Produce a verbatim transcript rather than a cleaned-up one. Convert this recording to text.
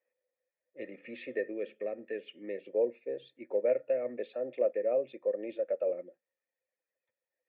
Edifici de dues plantes més golfes i coberta amb vessants laterals i cornisa catalana.